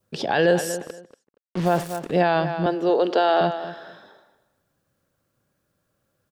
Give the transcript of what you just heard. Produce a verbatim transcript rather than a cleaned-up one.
Nicht alles, was ja man so unter